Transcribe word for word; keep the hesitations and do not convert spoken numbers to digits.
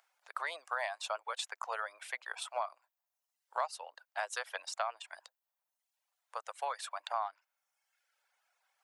The green branch on which the glittering figure swung rustled as if in astonishment, but the voice went on.